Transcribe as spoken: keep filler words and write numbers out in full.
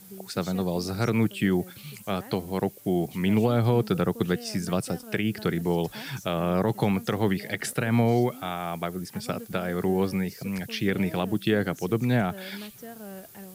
sa venoval zhrnutiu toho roku minulého, teda roku dvetisícdvadsaťtri, ktorý bol rokom trhových extrémov a bavili sme sa teda aj o rôznych čiernych labutiach a podobne. A